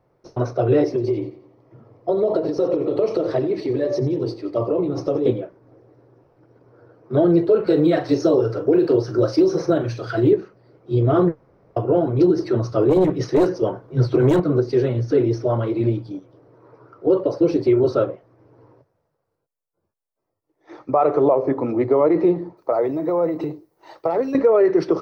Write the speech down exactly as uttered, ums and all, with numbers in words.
наставлять людей. Он мог отрицать только то, что халиф является милостью, добром и наставлением. Но он не только не отрицал это, более того, согласился с нами, что халиф и имам добром, милостью, наставлением и средством, инструментом достижения цели ислама и религии. Вот послушайте его сами. Баракаллаху фикум, вы говорите, правильно говорите. Правильно говорите, что